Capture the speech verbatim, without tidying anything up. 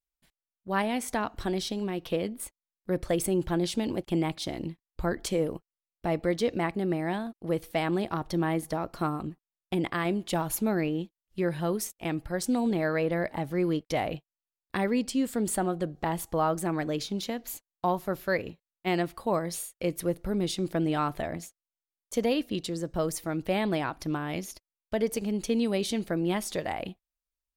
Why I Stopped Punishing My Kids, Replacing Punishment with Connection, Part two, by Bridget McNamara with family optimize dot com. And I'm Joss Marie, your host and personal narrator every weekday. I read to you from some of the best blogs on relationships, all for free. And of course, it's with permission from the authors. Today features a post from Family Optimized, but it's a continuation from yesterday.